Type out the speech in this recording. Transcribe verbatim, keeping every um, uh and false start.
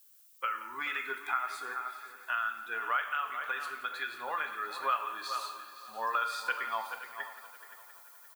a really good passer, and uh, right now he plays with Mattias Norlinder as well, who's more or less stepping off